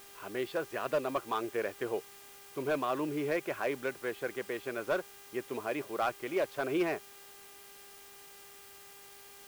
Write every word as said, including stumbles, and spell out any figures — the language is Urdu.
ہمیشہ زیادہ نمک مانگتے رہتے ہو. تمہیں معلوم ہی ہے کہ ہائی بلڈ پریشر کے پیش نظر یہ تمہاری خوراک کے لیے اچھا نہیں ہے.